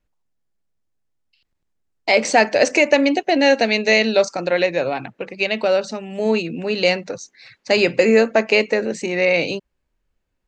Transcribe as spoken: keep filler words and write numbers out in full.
Exacto, es que también depende también de los controles de aduana, porque aquí en Ecuador son muy, muy lentos. O sea, yo he pedido paquetes así de